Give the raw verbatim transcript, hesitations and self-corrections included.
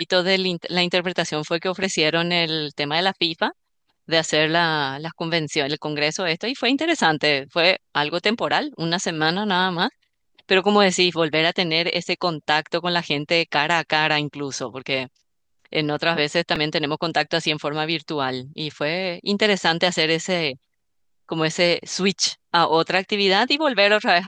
de la interpretación fue que ofrecieron el tema de la FIFA, de hacer la, las convenciones, el congreso, esto, y fue interesante, fue algo temporal, una semana nada más, pero como decís, volver a tener ese contacto con la gente cara a cara incluso, porque en otras veces también tenemos contacto así en forma virtual, y fue interesante hacer ese, como ese switch a otra actividad y volver otra vez